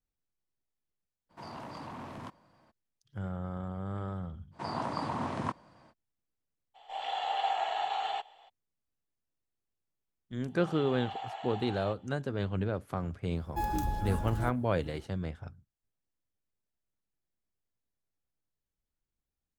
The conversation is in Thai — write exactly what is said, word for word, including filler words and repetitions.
อ่าอืมก็คือเป็นปกติแล้วน่าจะเป็นคนที่แบบฟังเพลงของเดวค่อนข้างบ่อยเลยใช่ไหมครับ